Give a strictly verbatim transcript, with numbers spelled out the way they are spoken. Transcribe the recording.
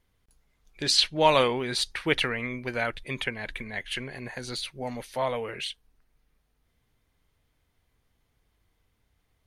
This swallow is twittering without internet connection and has a swarm of followers.